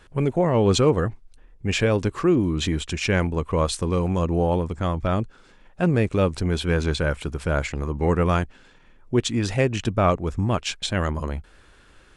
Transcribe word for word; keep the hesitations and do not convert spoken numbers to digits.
When the quarrel was over, Michel de Cruz used to shamble across the low mud wall of the compound and make love to Miss Vezzis after the fashion of the borderline, which is hedged about with much ceremony.